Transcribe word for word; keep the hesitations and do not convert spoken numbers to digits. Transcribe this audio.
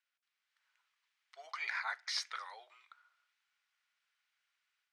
Vogelhackstraum